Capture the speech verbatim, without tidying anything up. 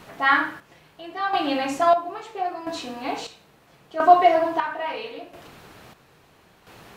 tá? Então, meninas, são algumas perguntinhas que eu vou perguntar pra ele.